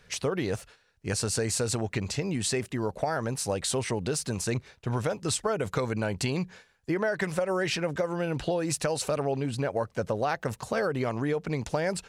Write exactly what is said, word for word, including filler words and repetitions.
thirtieth. The S S A says it will continue safety requirements like social distancing to prevent the spread of COVID nineteen. The American Federation of Government Employees tells Federal News Network that the lack of clarity on reopening plans